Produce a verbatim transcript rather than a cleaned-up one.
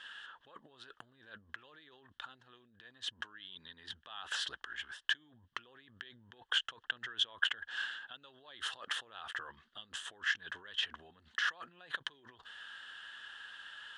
What was it? Only that bloody old pantaloon Dennis Breen in his bath slippers with two bloody big books tucked under his oxter, and the wife hot foot after him, unfortunate wretched woman, trotting like a poodle.